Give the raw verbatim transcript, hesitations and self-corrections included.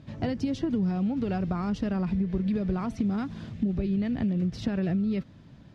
التي يشهدها منذ الأربع عشر على حبيب بورقيبة بالعاصمة، مبينا أن الانتشار الأمني